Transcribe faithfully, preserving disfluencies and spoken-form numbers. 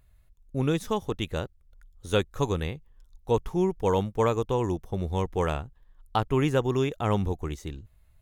ঊনৈশ শতিকাত যক্ষগণে কঠোৰ পৰম্পৰাগত ৰূপসমূহৰ পৰা আঁতৰি যাবলৈ আৰম্ভ কৰিছিল।